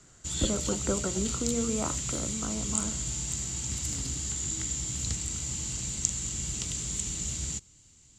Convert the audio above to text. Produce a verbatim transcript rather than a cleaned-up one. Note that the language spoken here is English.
shit would build a nuclear reactor in Myanmar.